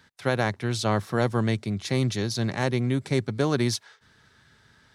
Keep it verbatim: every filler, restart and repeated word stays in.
Threat actors are forever making changes and adding new capabilities.